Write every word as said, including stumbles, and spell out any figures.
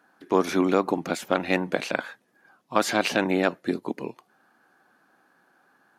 bod rhywle o gwmpas fan hyn bellach, os allwn ni helpu o gwbl.